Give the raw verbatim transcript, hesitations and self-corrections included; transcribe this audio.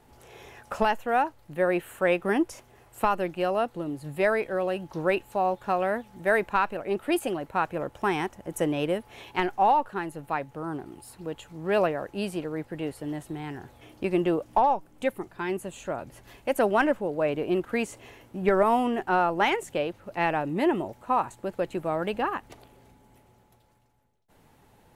Clethra, very fragrant. Fothergilla blooms very early, great fall color, very popular, increasingly popular plant. It's a native. And all kinds of viburnums, which really are easy to reproduce in this manner. You can do all different kinds of shrubs. It's a wonderful way to increase your own uh, landscape at a minimal cost with what you've already got.